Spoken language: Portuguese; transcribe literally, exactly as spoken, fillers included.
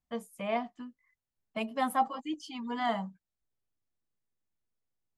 Tá certo. Tem que pensar positivo, né?